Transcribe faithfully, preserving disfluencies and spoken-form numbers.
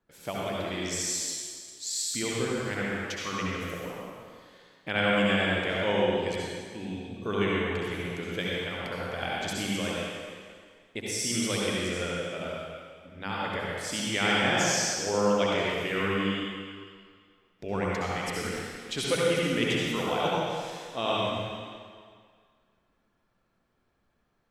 felt like it is Spielberg kind of returning to form. And I don't mean that like, a, oh, his earlier work is a good thing, and I don't care about that. It just means like, it seems like it is a, a not like a C G I mess or like a very boring time experience, which is what he's been making for a while. Um,